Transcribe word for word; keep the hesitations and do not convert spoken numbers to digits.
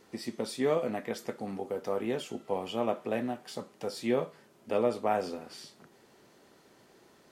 La participació en aquesta convocatòria suposa la plena acceptació de les bases.